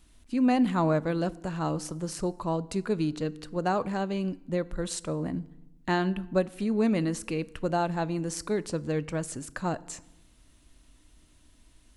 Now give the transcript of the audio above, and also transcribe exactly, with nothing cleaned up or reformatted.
Few men, however, left the house of the so-called Duke of Egypt without having their purse stolen, and but few women escaped without having the skirts of their dresses cut.